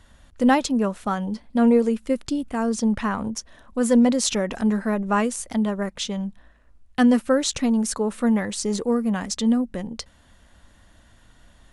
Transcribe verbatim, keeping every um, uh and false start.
The Nightingale Fund, now nearly fifty thousand pounds, was administered under her advice and direction, and the first training school for nurses organized and opened.